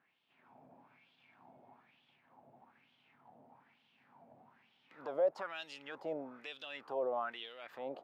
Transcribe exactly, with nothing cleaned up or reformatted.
The veterans in your team definitely told around here, I think.